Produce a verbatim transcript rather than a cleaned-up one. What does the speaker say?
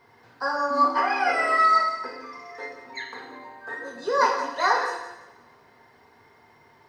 Oh, uh, would you like to go to